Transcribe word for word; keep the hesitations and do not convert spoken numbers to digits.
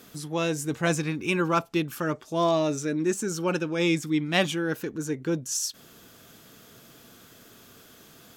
Was the president interrupted for applause, and this is one of the ways we measure if it was a good speech.